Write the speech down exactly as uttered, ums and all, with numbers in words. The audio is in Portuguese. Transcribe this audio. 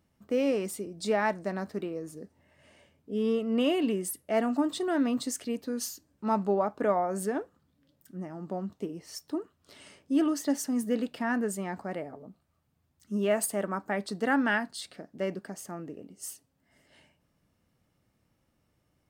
ter esse diário da natureza. E neles eram continuamente escritos uma boa prosa, né, um bom texto, e ilustrações delicadas em aquarela. E essa era uma parte dramática da educação deles.